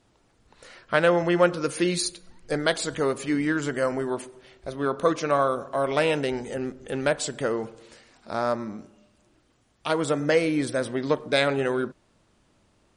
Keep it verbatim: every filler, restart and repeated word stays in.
I know when we went to the feast in Mexico a few years ago, and we were, as we were approaching our, our landing in, in Mexico, um, I was amazed as we looked down, you know, we were